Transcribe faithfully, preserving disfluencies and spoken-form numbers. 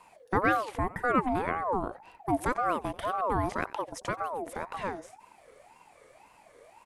Away from part of an animal, when suddenly there came a noise like people struggling inside the house.